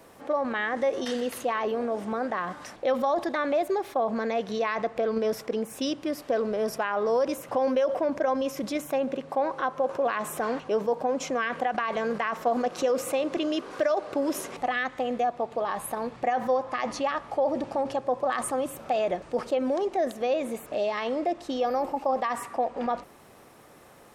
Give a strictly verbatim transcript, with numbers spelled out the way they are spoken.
diplomada e iniciar aí um novo mandato. Eu volto da mesma forma, né, guiada pelos meus princípios, pelos meus valores, com o meu compromisso de sempre com a população. Eu vou continuar trabalhando da forma que eu sempre me propus para atender a população, para votar de acordo com o que a população espera, porque muitas vezes, é, ainda que eu não concordasse com uma